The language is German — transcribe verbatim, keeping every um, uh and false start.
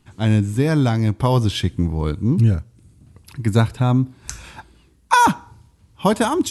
eine sehr lange Pause schicken wollten, ja. gesagt haben, ah, heute Abend